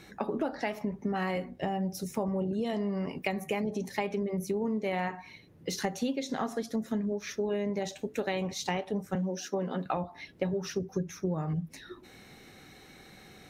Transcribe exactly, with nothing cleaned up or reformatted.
auch übergreifend mal ähm, zu formulieren, ganz gerne die drei Dimensionen der strategischen Ausrichtung von Hochschulen, der strukturellen Gestaltung von Hochschulen und auch der Hochschulkultur.